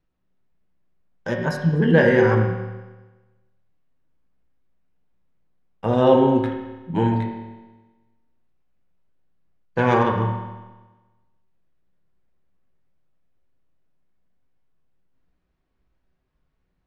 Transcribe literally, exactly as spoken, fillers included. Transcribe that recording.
آه، استون فيلا ايه يا عم؟ اه ممكن. ممكن. اه اه آه.